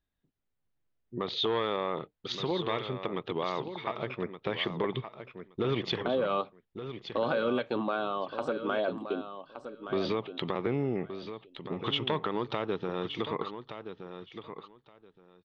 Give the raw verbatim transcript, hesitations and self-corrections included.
بس هو بس برضه عارف انت لما تبقى حقك متاخد برضه لازم تصيح ايوه اه. هو هيقول لك ما حصلت معايا قبل كده. بالظبط. بعدين ما كنتش متوقع، انا قلت عادي هتتلخبط.